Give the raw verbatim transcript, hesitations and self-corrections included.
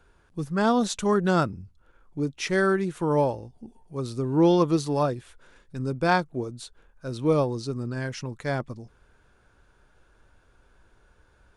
with malice toward none, with charity for all, was the rule of his life in the backwoods as well as in the national capital.